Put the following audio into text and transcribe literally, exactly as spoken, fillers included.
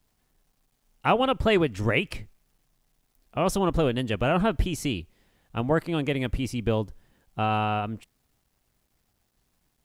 I want to play with Drake. I also want to play with Ninja, but I don't have a P C. I'm working on getting a P C build. Uh, I'm